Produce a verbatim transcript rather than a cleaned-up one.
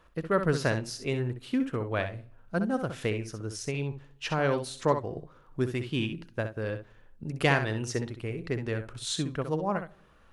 It represents, in an acuter way, another phase of the same child struggle with the heat that the gamins indicate in their pursuit of the water.